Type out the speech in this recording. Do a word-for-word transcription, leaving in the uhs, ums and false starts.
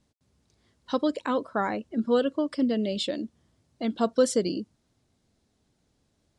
Public outcry and political condemnation and publicity